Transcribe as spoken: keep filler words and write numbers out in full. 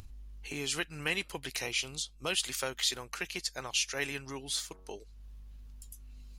He has written many publications, mostly focusing on cricket and Australian rules football.